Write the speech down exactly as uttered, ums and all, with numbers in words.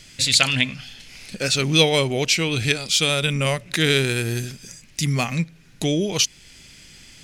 i sammenhængen? Altså udover awardshowet her, så er det nok øh, de mange gode og